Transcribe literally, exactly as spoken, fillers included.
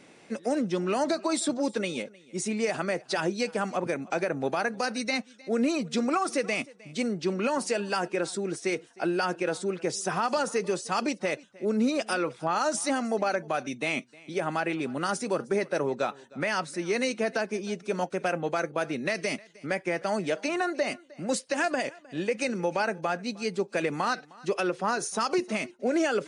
उन जुमलों का कोई सबूत नहीं है। इसीलिए हमें चाहिए कि हम अगर अगर मुबारकबादी दें उन्हीं जुमलों से दें जिन जुमलों से अल्लाह के रसूल से अल्लाह के रसूल के सहाबा से जो साबित है, उन्हीं अल्फाज से हम मुबारकबादी दें। ये हमारे लिए मुनासिब और बेहतर होगा। मैं आपसे ये नहीं कहता कि ईद के मौके पर मुबारकबादी न दें, मैं कहता हूं यकीनन दें, मुस्तहब है, लेकिन मुबारकबादी के जो कलिमात, जो अल्फाज साबित हैं, उन्हीं अल्फाज